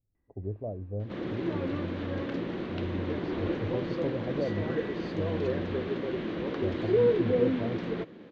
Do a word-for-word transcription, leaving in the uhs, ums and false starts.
وبيطلع إيفان آه، يعني اكتشفت كذا حاجة قبل كده. آه، يعني حد ممكن يختلف معايا فيها.